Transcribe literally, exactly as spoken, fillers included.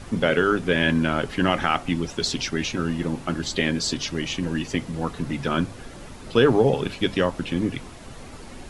better, then uh, if you're not happy with the situation, or you don't understand the situation, or you think more can be done, play a role if you get the opportunity.